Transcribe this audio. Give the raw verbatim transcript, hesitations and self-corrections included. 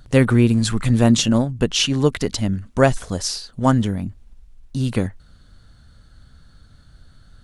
Their greetings were conventional, but she looked at him, breathless, wondering, eager.